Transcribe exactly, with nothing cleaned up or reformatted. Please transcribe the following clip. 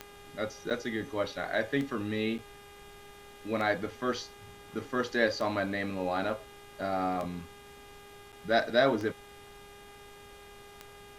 That's that's a good question. I think for me, when I the first the first day I saw my name in the lineup, um, that that was it.